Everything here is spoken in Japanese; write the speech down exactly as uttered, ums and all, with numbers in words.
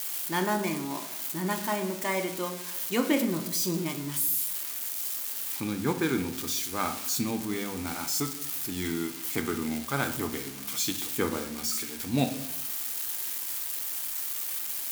ななねんをななかい迎えるとヨベルの年になります。このヨベルの年は角笛を鳴らすというヘブル語からヨベルの年と呼ばれますけれども、